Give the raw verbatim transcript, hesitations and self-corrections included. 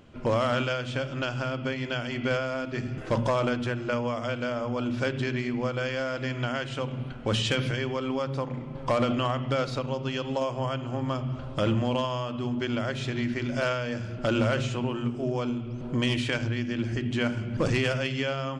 وأعلى شأنها بين عباده، فقال جل وعلا: والفجر وليال عشر والشفع والوتر. قال ابن عباس رضي الله عنهما: المراد بالعشر في الآية العشر الأول من شهر ذي الحجة، وهي أيام